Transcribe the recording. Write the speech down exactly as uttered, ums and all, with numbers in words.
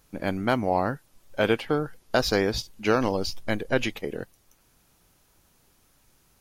and memoir, editor, essayist, journalist, and educator.